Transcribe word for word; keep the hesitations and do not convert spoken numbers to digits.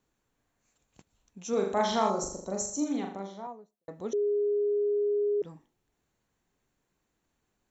джой пожалуйста прости меня пожалуйста я больше не буду